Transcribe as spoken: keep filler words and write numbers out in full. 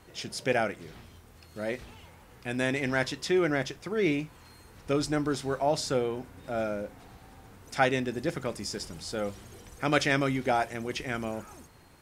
should spit out at you, right? And then in Ratchet two and Ratchet three, those numbers were also uh, tied into the difficulty system. So how much ammo you got and which ammo